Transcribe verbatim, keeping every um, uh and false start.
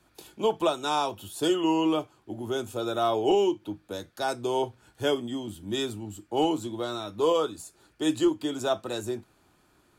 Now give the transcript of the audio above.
No Planalto, sem Lula, o governo federal, outro pecador, reuniu os mesmos onze governadores, pediu que eles apresentem